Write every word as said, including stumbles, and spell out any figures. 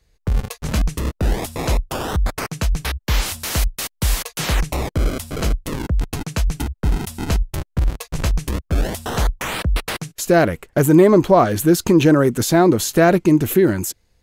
Static. As the name implies, this can generate the sound of static interference